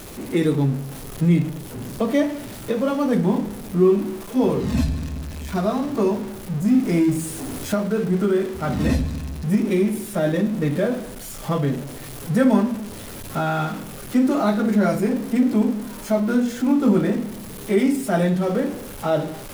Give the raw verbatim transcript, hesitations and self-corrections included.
এরকম নিট। ওকে, এরপর আমরা দেখব রুল ফোর। সাধারণত জিএইচ শব্দের ভিতরে থাকলে জিএইচ সাইলেন্ট লেটার হবে। যেমন কিন্তু আরেকটা বিষয় আছে, কিন্তু শব্দের শুরুতে হলে এইচ সাইলেন্ট হবে আর